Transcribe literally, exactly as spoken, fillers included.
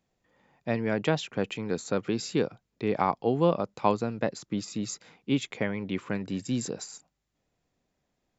and we are just scratching the surface here. There are over a thousand bat species, each carrying different diseases.